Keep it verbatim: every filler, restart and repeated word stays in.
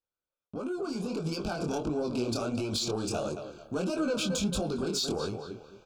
Wondering what you think of the impact of open-world games on game storytelling. Red Dead Redemption two told a great story.